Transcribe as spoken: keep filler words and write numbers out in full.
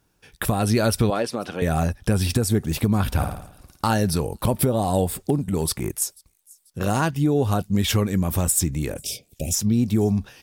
Quasi als Beweismaterial, dass ich das wirklich gemacht habe. Also, Kopfhörer auf und los geht's. Radio hat mich schon immer fasziniert. Das Medium,